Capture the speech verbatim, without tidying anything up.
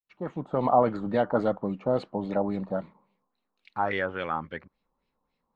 Štefúcom, Alex, vďaka za tvoj čas, pozdravujem ťa. A ja želám pekne.